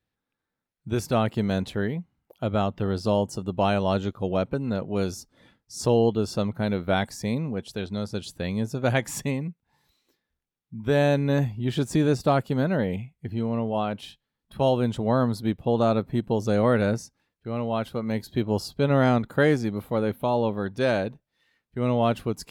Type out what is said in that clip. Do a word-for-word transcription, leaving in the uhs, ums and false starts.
This documentary about the results of the biological weapon that was sold as some kind of vaccine, which there's no such thing as a vaccine, then you should see this documentary. If you want to watch twelve-inch worms be pulled out of people's aortas, if you want to watch what makes people spin around crazy before they fall over dead, if you want to watch what's